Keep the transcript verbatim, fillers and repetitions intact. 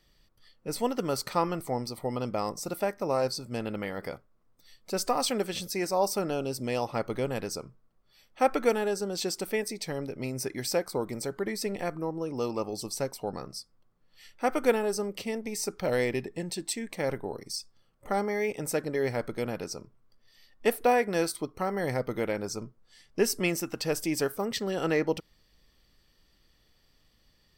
is one of the most common forms of hormone imbalance that affect the lives of men in America. Testosterone deficiency is also known as male hypogonadism. Hypogonadism is just a fancy term that means that your sex organs are producing abnormally low levels of sex hormones. Hypogonadism can be separated into two categories, primary and secondary hypogonadism. If diagnosed with primary hypogonadism, this means that the testes are functionally unable to